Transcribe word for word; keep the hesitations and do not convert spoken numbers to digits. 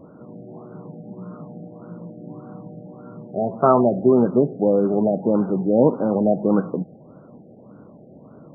And I found that doing it this way will not damage the joint and will not damage the